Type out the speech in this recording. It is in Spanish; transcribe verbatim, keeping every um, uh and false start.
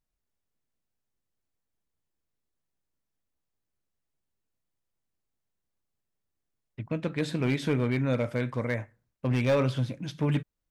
Te cuento que eso lo hizo el gobierno de Rafael Correa, obligado a los funcionarios públicos